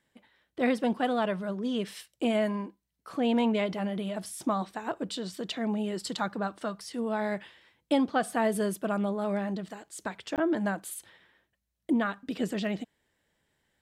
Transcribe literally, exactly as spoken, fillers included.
There has been quite a lot of relief in claiming the identity of small fat, which is the term we use to talk about folks who are in plus sizes, but on the lower end of that spectrum. And that's not because there's anything